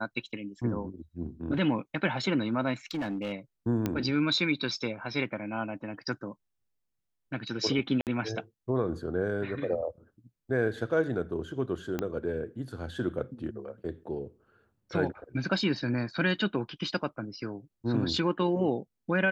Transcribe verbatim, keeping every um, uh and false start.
なってきてるんですけど、うんうんうん、でもやっぱり走るの未だに好きなんで、うん、自分も趣味として走れたらなーなんてなんかちょっとなんかちょっと刺激になりました。そうなんですよね。だからね、社会人だとお仕事してる中でいつ走るかっていうのが結構そう難しいですよね。それちょっとお聞きしたかったんですよ。うん、その仕事を終えら